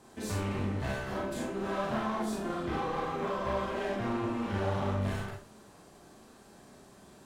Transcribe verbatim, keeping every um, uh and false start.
Come to the house of the Lord.